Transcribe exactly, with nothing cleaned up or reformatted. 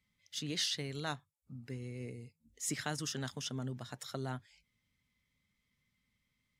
שיש שאלה בשיחה הזו שאנחנו שמענו בהתחלה,